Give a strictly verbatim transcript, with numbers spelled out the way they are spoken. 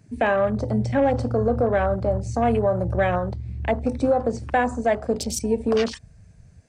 found until I took a look around and saw you on the ground. I picked you up as fast as I could to see if you were